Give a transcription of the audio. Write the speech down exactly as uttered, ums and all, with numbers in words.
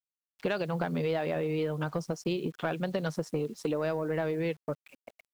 creo que nunca en mi vida había vivido una cosa así y realmente no sé si, si lo voy a volver a vivir porque